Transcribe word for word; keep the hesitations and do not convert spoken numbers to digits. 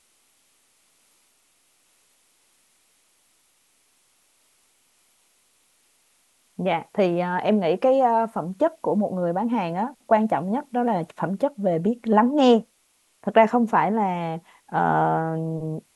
Dạ, thì à, em nghĩ cái à, phẩm chất của một người bán hàng á, quan trọng nhất đó là phẩm chất về biết lắng nghe. Thật ra không phải là ờ,